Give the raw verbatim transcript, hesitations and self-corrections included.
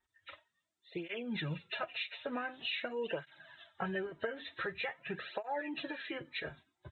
The angel touched the man's shoulder, and they were both projected far into the future.